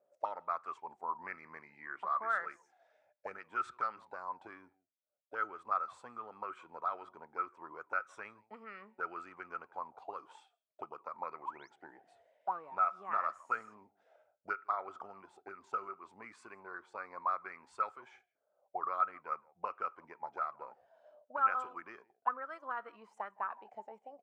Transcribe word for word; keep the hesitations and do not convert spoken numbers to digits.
thought about this one for many, many years, of obviously. Course. And it just comes down to, there was not a single emotion that I was going to go through at that scene mm-hmm. that was even going to come close to what that mother was going to experience. Oh, yeah. Not, yes. not a thing that I was going to, and so it was me sitting there saying, am I being selfish, or do I need to buck up and get my job done? Well, and that's what we did. I'm really glad that you said that, because I think